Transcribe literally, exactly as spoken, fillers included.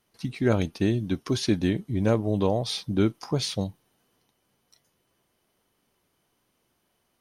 Particularité de posséder une abondance de poissons.